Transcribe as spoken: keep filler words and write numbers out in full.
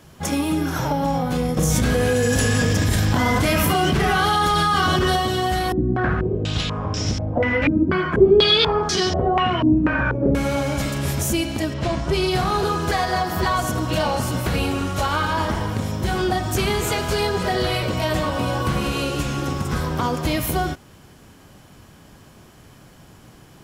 Ting har ett slut, ja det får bra nu. Sitter på piano mellan flaskor, glas och fimpar. Blundar tills jag skymtar lyckan och jag vet allt är för